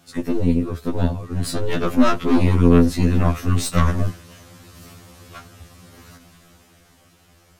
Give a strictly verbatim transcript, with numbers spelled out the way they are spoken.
sydd yn hir wrth y môr yn syniad ofnadwy i rhywun sydd yn ollwng storm.